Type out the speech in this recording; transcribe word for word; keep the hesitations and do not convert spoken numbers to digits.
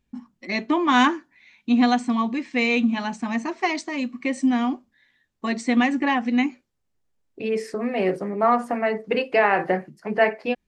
eh, tomar em relação ao buffet, em relação a essa festa aí, porque senão pode ser mais grave, né? Isso mesmo. Nossa, mas obrigada. Daqui